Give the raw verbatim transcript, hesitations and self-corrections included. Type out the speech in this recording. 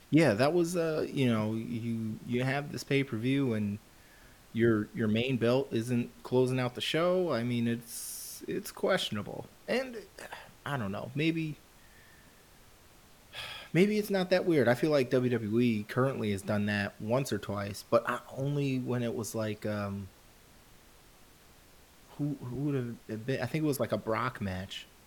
Yeah, that was uh, you know, you you have this pay-per-view and your your main belt isn't closing out the show. I mean, it's it's questionable. And I don't know, maybe maybe it's not that weird. I feel like W W E currently has done that once or twice, but I, only when it was like um who who would have been, I think it was like a Brock match